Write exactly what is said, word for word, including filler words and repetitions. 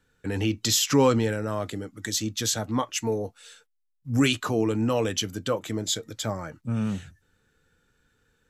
And then he'd destroy me in an argument because he'd just had much more recall and knowledge of the documents at the time. Mm.